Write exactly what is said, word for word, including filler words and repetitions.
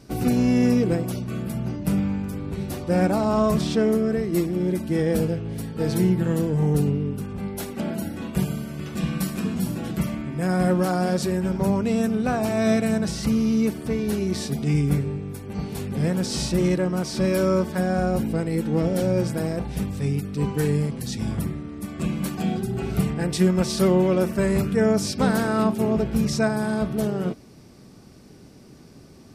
feeling that I'll show to you together as we grow. Now I rise in the morning light and I see your face, dear, and I say to myself how funny it was that fate did bring us here. And to my soul I thank your smile for the peace I've learned.